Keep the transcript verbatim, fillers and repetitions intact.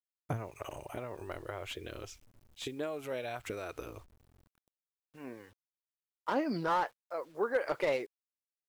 I don't know. I don't remember how she knows. She knows right after that, though. Hmm. I am not... Uh, we're gonna... Okay.